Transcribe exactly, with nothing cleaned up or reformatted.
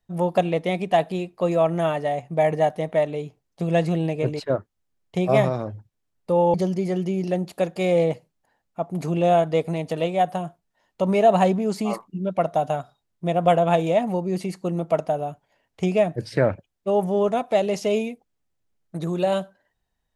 वो कर लेते हैं कि ताकि कोई और ना आ जाए, बैठ जाते हैं पहले ही झूला झूलने के लिए। अच्छा। ठीक हाँ है। हाँ हाँ। तो जल्दी जल्दी लंच करके अपने झूला देखने चले गया था। तो मेरा भाई भी उसी हाँ। स्कूल में पढ़ता था। मेरा बड़ा भाई है, वो भी उसी स्कूल में पढ़ता था। ठीक है। अच्छा। तो वो ना पहले से ही झूला